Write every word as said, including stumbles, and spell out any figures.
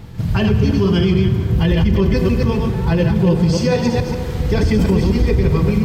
al equipo de David, al equipo técnico, al equipo oficiales que hacen posible que la familia